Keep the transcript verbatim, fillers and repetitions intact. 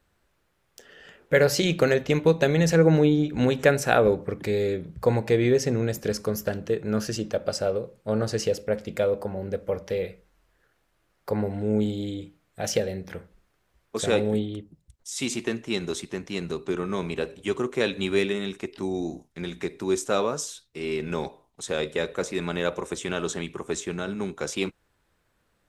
Pero sí, con el tiempo también es algo muy, muy cansado porque como que vives en un estrés constante. No sé si te ha pasado o no sé si has practicado como un deporte como muy hacia adentro. O O sea, sea, muy... sí, sí te entiendo, sí te entiendo, pero no, mira, yo creo que al nivel en el que tú, en el que tú estabas, eh, no. O sea, ya casi de manera profesional o semiprofesional, nunca, siempre.